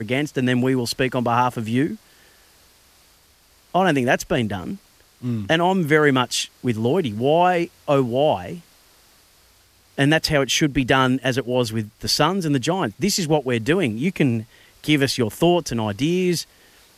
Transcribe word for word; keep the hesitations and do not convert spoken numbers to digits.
against, and then we will speak on behalf of you. I don't think that's been done. Mm. And I'm very much with Lloydie. Why, oh why? And that's how it should be done as it was with the Suns and the Giants. This is what we're doing. You can give us your thoughts and ideas,